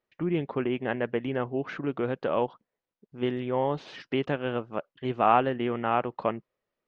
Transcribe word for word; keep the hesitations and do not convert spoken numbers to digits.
Studienkollegen an der Berliner Hochschule gehörte auch Vaillants späterer Rivale Leonardo Conti.